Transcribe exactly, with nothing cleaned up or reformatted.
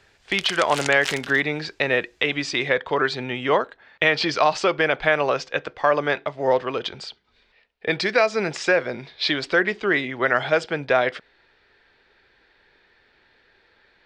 featured on American Greetings and at A B C headquarters in New York, and she's also been a panelist at the Parliament of World Religions. In two thousand seven, she was thirty-three when her husband died.